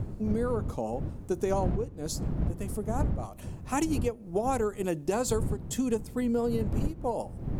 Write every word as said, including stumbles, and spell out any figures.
miracle that they all witnessed that they forgot about. How do you get water in a desert for two to three million people?